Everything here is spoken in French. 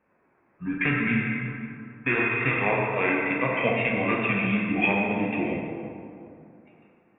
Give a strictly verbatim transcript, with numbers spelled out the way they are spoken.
Le caddie, père Serra, a été apprenti dans l'atelier de Ramon Botoran.